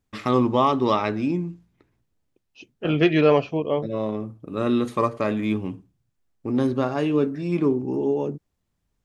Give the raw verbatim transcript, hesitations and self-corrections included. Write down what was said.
حلوا لبعض وقاعدين. الفيديو ده مشهور اه. اه، ده اللي اتفرجت عليهم. والناس بقى ايوه اديله.